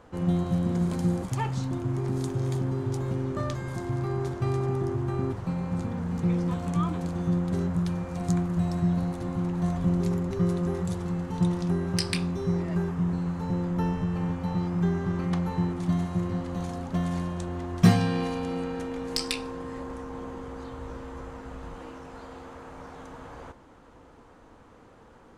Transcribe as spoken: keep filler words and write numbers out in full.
Touch. There's nothing on it.